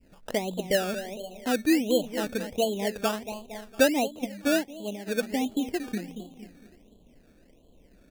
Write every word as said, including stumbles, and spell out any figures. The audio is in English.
Craggador, I do wish I could play like that, but I could do it when I was a fancy cookie.